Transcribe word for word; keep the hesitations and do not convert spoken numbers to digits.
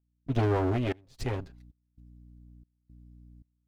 to the warrior instead.